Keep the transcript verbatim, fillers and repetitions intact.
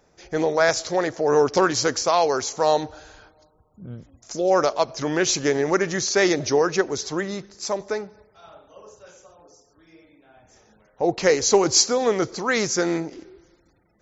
in the last twenty-four or thirty-six hours from Florida up through Michigan. And what did you say in Georgia? It was three something? Uh, lowest I saw was three eighty-nine somewhere. Okay, so it's still in the threes, and